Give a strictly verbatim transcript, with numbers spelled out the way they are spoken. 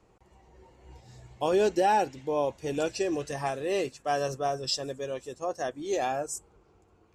آیا درد با پلاک متحرک بعد از برداشتن براکتها طبیعی است؟